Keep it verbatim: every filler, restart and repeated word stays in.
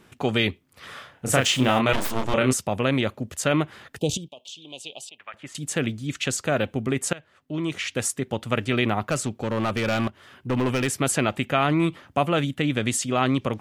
Kovi. Začínáme rozhovorem s Pavlem Jakubcem, kteří patří mezi asi dva tisíce lidí v České republice, u nichž testy potvrdili nákazu koronavirem. Domluvili jsme se na tykání. Pavle, vítej ve vysílání programu